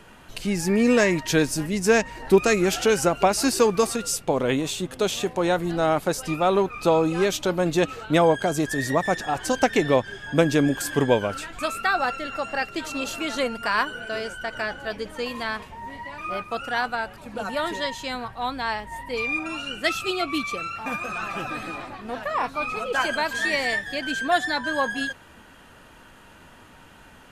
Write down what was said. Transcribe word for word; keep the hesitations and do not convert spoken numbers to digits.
Kizmilejczyc. Widzę, tutaj jeszcze zapasy są dosyć spore. Jeśli ktoś się pojawi na festiwalu, to jeszcze będzie miał okazję coś złapać. A co takiego będzie mógł spróbować? Została tylko praktycznie świeżynka. To jest taka tradycyjna potrawa, która wiąże się ona z tym, ze świniobiciem. No tak, oczywiście, bo jak się kiedyś można było bić.